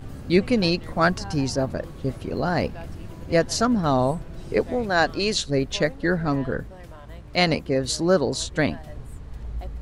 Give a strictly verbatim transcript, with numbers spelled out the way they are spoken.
You can eat quantities of it if you like, yet somehow it will not easily check your hunger, and it gives little strength.